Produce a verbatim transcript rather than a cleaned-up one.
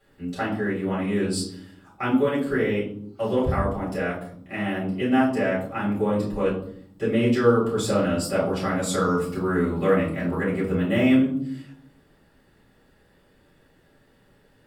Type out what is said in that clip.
and time period you want to use, I'm going to create a little PowerPoint deck, and in that deck, I'm going to put the major personas that we're trying to serve through learning, and we're going to give them a name.